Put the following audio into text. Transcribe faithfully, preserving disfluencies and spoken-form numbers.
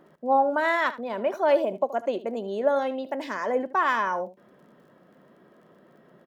งงมากเนี่ยไม่เคยเห็นปกติเป็นอย่างนี้เลยมีปัญหาอะไรหรือเปล่า